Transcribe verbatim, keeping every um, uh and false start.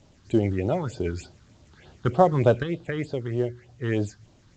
doing the analysis. The problem that they face over here is